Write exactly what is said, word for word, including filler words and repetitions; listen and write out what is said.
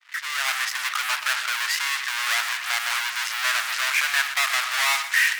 écrire, à me laisser des commentaires sur le site ou à m'envoyer des emails en disant je n'aime pas ma voix,